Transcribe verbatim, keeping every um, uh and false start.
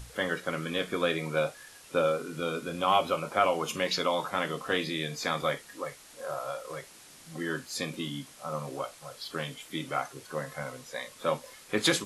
fingers kind of manipulating the, the, the, the knobs on the pedal, which makes it all kind of go crazy and sounds like, like, uh, like weird synthy, I don't know what, like strange feedback that's going kind of insane. So it's just